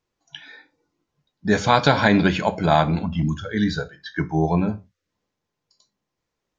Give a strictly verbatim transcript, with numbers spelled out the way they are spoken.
Der Vater Heinrich Opladen und die Mutter Elisabeth, geb.